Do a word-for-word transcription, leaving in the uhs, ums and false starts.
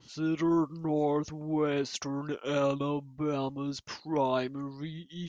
considered northwestern Alabama's primary